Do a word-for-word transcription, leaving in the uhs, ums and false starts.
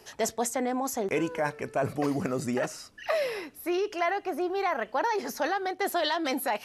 Después tenemos el... Erika, ¿qué tal? Muy buenos días. Sí, claro que sí. Mira, recuerda, yo solamente soy la mensajera.